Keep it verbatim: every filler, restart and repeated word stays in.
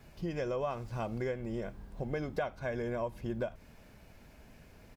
ที่ในระหว่างสามเดือนนี้อ่ะผมไม่รู้จักใครเลยในออฟฟิศอ่ะ